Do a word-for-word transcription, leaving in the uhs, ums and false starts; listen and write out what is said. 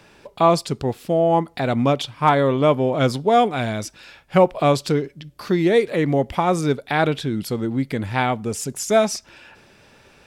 us to perform at a much higher level, as well as help us to create a more positive attitude so that we can have the success